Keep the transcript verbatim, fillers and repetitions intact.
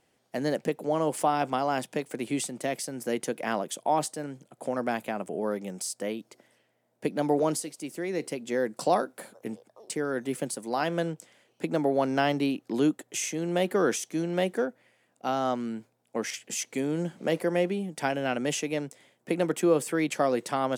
And then at pick one oh five, my last pick for the Houston Texans, they took Alex Austin, a cornerback out of Oregon State. Pick number one sixty-three, they take Jared Clark, interior defensive lineman. Pick number one ninety, Luke Schoonmaker or Schoonmaker, um, or Schoonmaker maybe, tight end out of Michigan. Pick number two oh three, Charlie Thomas,